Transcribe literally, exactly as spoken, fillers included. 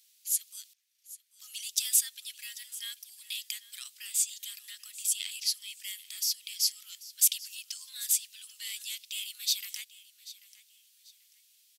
Sebut. Pemilik jasa penyeberangan mengaku nekat beroperasi karena kondisi air Sungai Brantas sudah surut. Meski begitu, masih belum banyak dari masyarakat